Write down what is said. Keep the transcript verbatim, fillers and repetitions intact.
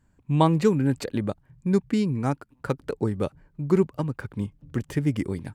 ꯃꯥꯡꯖꯧꯅꯅ ꯆꯠꯂꯤꯕ ꯅꯨꯄꯤ ꯉꯥꯛ ꯈꯛꯇ ꯑꯣꯏꯕ ꯒ꯭ꯔꯨꯞ ꯑꯃꯈꯛꯅꯤ ꯄ꯭ꯔꯤꯊꯤꯕꯤꯒꯤ ꯑꯣꯏꯅ꯫